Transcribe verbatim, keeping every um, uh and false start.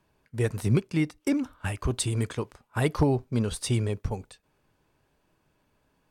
Werden Sie Mitglied im Heiko Theme Club. heiko Theme punkt